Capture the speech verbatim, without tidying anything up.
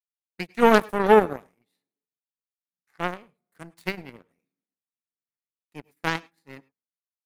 Be joyful always. Pray continually. Give thanks in